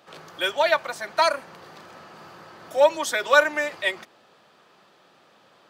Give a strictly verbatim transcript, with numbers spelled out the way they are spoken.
Les voy a presentar cómo se duerme en